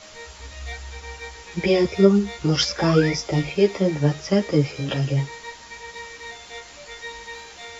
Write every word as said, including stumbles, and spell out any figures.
Биатлон, мужская эстафета, двадцатое февраля.